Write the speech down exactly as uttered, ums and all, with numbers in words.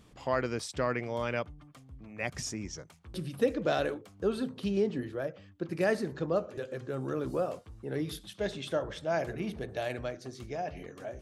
part of the starting lineup next season. If you think about it, those are key injuries, right? But the guys that have come up have done really well. You know, you especially start with Snyder. He's been dynamite since he got here, right?